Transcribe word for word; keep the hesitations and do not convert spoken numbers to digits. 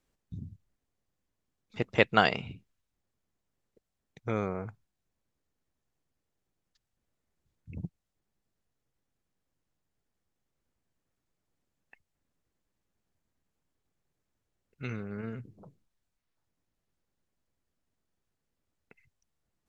เผ็ดเผ็ดหน่อยเอออืม